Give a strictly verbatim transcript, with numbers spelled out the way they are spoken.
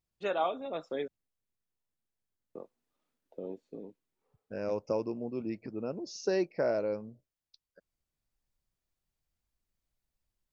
geral, as relações. Então, isso... É o tal do mundo líquido, né? Não sei, cara.